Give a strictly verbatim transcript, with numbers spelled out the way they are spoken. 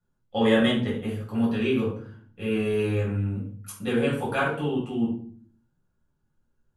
Obviamente, es como te digo, eh, debes enfocar tu, tu,